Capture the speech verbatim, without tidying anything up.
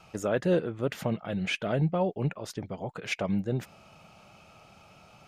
Die Seite wird von einem Steinbau und aus dem Barock stammenden